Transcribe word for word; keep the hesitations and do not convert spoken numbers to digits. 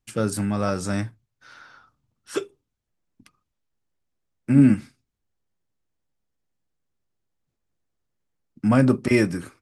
Fazer uma lasanha. Hum, mãe do Pedro.